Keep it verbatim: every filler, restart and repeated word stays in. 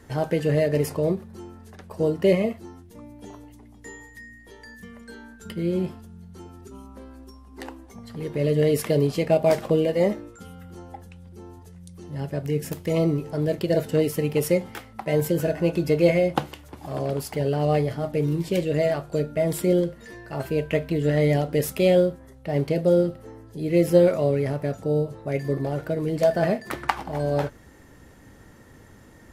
यहाँ पे जो है अगर इसको हम खोलते हैं कि चलिए पहले जो है इसका नीचे का पार्ट खोल लेते हैं। यहाँ पे आप देख सकते हैं अंदर की तरफ जो है इस तरीके से पेंसिल्स रखने की जगह है, और उसके अलावा यहाँ पे नीचे जो है आपको एक पेंसिल, काफ़ी अट्रैक्टिव जो है यहाँ पे स्केल, टाइम टेबल, इरेजर, और यहाँ पे आपको व्हाइट बोर्ड मार्कर मिल जाता है। और